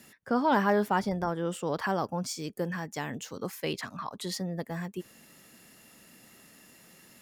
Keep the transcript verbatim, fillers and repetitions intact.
可后来她就发现到，就是说她老公其实跟她的家人处的都非常好，就甚至在跟她弟